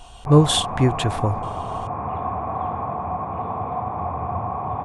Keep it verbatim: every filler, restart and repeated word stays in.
most beautiful.